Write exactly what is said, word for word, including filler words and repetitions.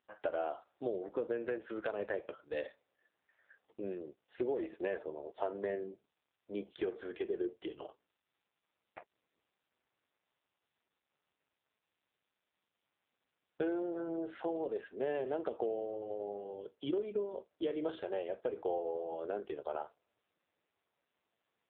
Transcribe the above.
だったら、もう僕は全然続かないタイプなんで、うん、すごいですね、そのさんねん日記を続けてるっていうのは。うーん、そうですね。なんかこう、いろいろやりましたね。やっぱりこう、なんていうのかな。